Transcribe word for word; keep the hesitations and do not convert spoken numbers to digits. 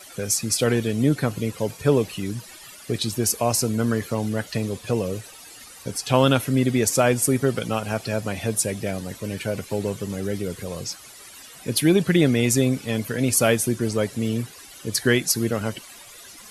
this. He started a new company called PillowCube, which is this awesome memory foam rectangle pillow that's tall enough for me to be a side sleeper but not have to have my head sag down like when I try to fold over my regular pillows. It's really pretty amazing, and for any side sleepers like me, it's great so we don't have to